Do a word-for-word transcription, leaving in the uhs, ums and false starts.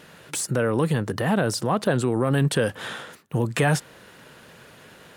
that are looking at the data is a lot of times we'll run into, well, guess